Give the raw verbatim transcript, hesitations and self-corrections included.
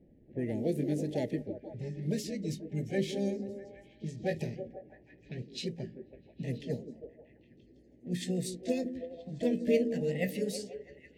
program. What's the message to our people? The message is prevention is better and cheaper than cure. We should stop dumping our refuse